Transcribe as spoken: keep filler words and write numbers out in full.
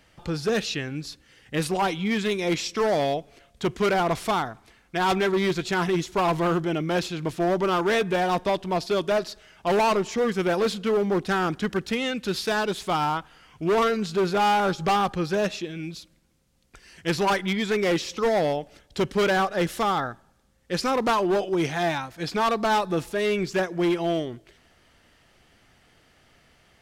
possessions is like using a straw to put out a fire. Now, I've never used a Chinese proverb in a message before, but I read that and I thought to myself, that's a lot of truth of that. Listen to it one more time. To pretend to satisfy one's desires by possessions is like using a straw to put out a fire. It's not about what we have. It's not about the things that we own.